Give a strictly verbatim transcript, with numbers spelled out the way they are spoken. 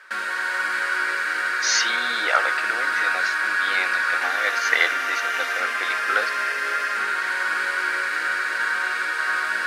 Sí, ahora que lo mencionas también, el tema de ver series y sentarse a ver películas,